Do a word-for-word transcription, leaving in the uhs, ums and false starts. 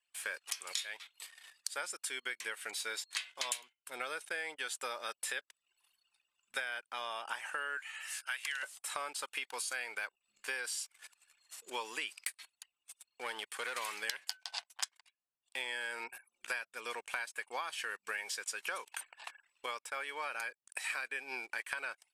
fit. Okay, so that's the two big differences. Um, another thing, just a, a tip that uh, I heard, I hear tons of people saying that this will leak when you put it on there, and that the little plastic washer it brings, it's a joke. Well, tell you what, I I didn't, I kind of